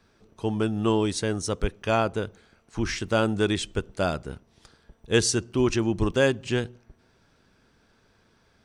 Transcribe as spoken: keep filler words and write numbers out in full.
come noi senza peccata fusce tante rispettata. E se tu ci vu protegge,